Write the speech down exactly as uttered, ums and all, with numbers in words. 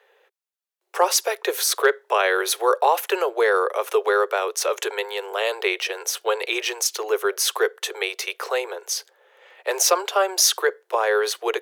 Prospective script buyers were often aware of the whereabouts of Dominion land agents when agents delivered script to Métis claimants, and sometimes script buyers would